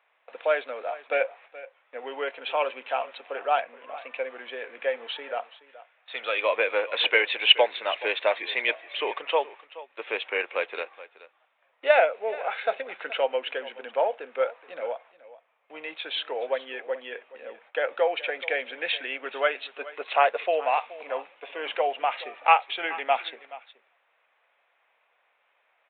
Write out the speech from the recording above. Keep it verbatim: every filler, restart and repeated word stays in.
The players know that, but you know, we're working as hard as we can to put it right, and I think anybody who's here at the game will see that. Seems like you got a bit of a, a spirited response in that first half. It seemed you sort of controlled the first period of play today. Yeah, well, I think we've controlled most games we've been involved in, but you know, we need to score when you when you you know goals change games. Initially, with the way it's the, the tight the format, you know, the first goal's massive, absolutely massive.